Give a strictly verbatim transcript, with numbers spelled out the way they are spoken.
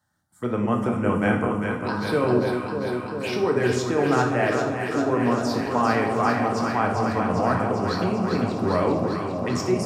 For the month of November. So, sure, there's still not that four-month supply, five-month supply of homes on the market, but we're seeing things grow. And states